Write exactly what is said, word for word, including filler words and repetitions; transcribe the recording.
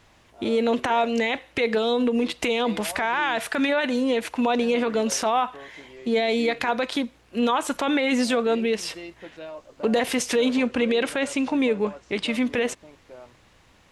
E não tá, né, pegando muito tempo. Fica, ah, fica meia horinha, fica uma horinha jogando só. E aí acaba que, nossa, eu tô há meses jogando isso. O Death Stranding, o primeiro foi assim comigo. Eu tive impressão.